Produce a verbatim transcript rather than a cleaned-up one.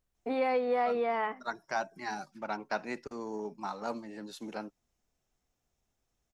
Iya, iya, iya. Berangkatnya berangkatnya itu malam jam sembilan